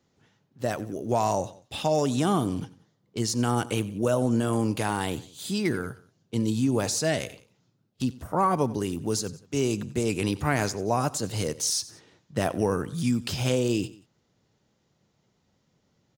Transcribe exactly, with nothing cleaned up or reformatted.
that w- while Paul Young is not a well-known guy here in the U S A, he probably was a big, big, and he probably has lots of hits that were U K